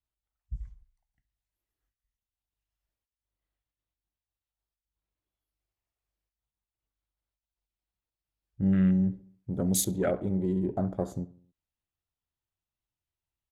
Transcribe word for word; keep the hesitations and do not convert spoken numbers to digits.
Mhm. Und da musst du die auch irgendwie anpassen.